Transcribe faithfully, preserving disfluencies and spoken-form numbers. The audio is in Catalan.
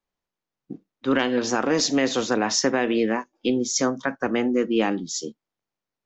Durant els darrers mesos de la seva vida inicià un tractament de diàlisi.